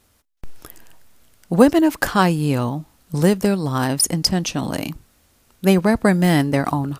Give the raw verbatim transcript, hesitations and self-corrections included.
Women of Kayil live their lives intentionally. They reprimand their own